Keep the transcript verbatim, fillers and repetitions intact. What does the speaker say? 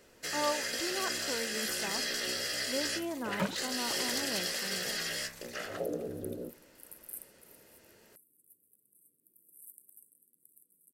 Oh, do not hurry yourself. Lizzie and I shall not run away from you.